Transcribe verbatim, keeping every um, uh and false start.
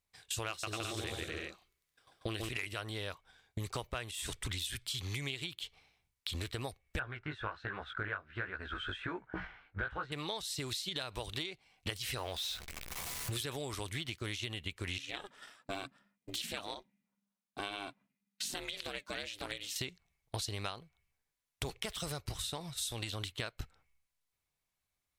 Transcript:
sur l'harcèlement scolaire. On a fait l'année dernière une campagne sur tous les outils numériques qui notamment permettaient ce harcèlement scolaire via les réseaux sociaux. Ben, troisièmement, c'est aussi d'aborder la différence. Nous avons aujourd'hui des collégiennes et des collégiens euh, différents, euh, cinq mille dans les collèges et dans les lycées en Seine-et-Marne, dont quatre-vingts pour cent sont des handicaps